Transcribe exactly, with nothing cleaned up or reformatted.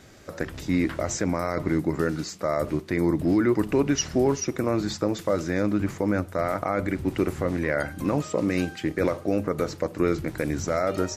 Até que a Semagro e o governo do estado têm orgulho por todo o esforço que nós estamos fazendo de fomentar a agricultura familiar, não somente pela compra das patrulhas mecanizadas,